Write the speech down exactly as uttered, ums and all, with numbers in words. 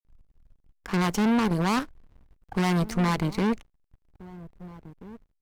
강아지 한 마리와 고양이 두 마리를